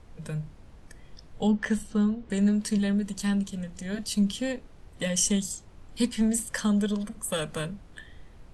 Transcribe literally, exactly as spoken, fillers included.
O kısım benim tüylerimi diken diken ediyor. Çünkü ya şey hepimiz kandırıldık zaten.